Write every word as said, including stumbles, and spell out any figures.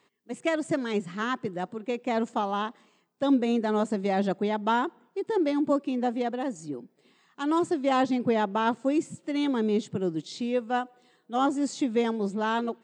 Mas quero ser mais rápida, porque quero falar também da nossa viagem a Cuiabá e também um pouquinho da Via Brasil. A nossa viagem em Cuiabá foi extremamente produtiva. Nós estivemos lá no,